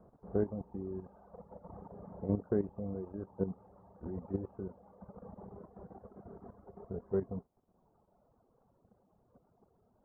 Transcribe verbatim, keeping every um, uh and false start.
frequency is increasing, resistance reduces the frequency.